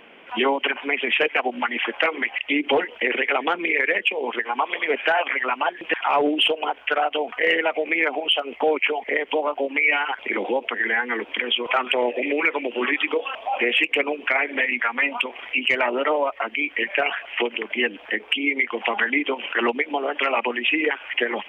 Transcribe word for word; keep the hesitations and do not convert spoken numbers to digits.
Llevo tres meses cerca por manifestarme y por eh, reclamar mi derecho, reclamar mi libertad, reclamar abuso, maltrato. Eh, la comida es un sancocho, es poca comida y los golpes que le dan a los presos, tanto comunes como políticos. Decir que nunca hay medicamentos y que la droga aquí está por doquier. El químico, el papelito, que lo mismo lo entra la policía, que los